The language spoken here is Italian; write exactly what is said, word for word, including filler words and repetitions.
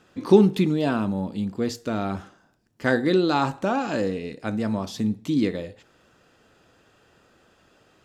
Continuiamo in questa carrellata e andiamo a sentire